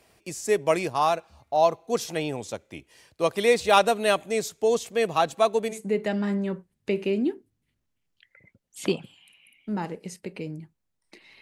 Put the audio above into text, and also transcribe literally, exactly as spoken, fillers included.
इससे बड़ी हार और कुछ नहीं हो सकती। तो अखिलेश यादव ने अपनी इस पोस्ट में भाजपा को भी de tamaño pequeño. Sí. Vale, es pequeño.